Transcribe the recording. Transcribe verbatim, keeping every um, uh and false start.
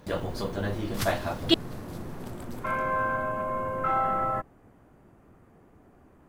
เดี๋ยวผมส่งเจ้าหน้าที่ขึ้นไปครับ